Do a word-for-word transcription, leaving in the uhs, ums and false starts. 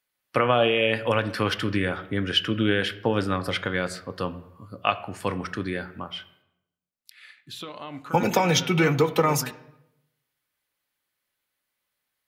Prvá je ohľadne tvojho štúdia. Viem, že študuješ, povedz nám troška viac o tom, akú formu štúdia máš. Momentálne študujem doktoránsky